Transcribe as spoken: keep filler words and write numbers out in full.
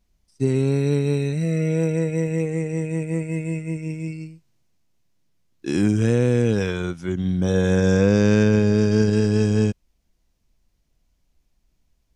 Say, to every man